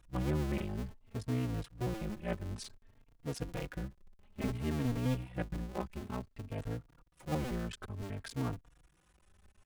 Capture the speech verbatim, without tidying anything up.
A young man, his name is William Evans, is a baker, and him and me have been walking out together four years come next month.